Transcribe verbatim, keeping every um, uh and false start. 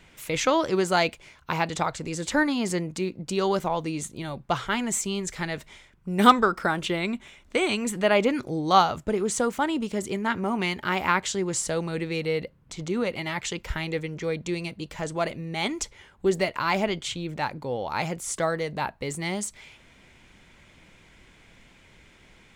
official. It was like I had to talk to these attorneys and do, deal with all these, you know, behind the scenes kind of number crunching things that I didn't love. But it was so funny because in that moment, I actually was so motivated to do it and actually kind of enjoyed doing it, because what it meant was that I had achieved that goal. I had started that business.